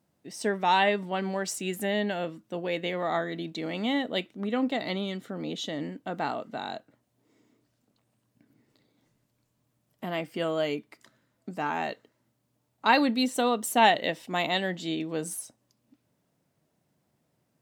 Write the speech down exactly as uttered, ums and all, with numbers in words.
survive one more season of the way they were already doing it. Like, we don't get any information about that. And I feel like that I would be so upset if my energy was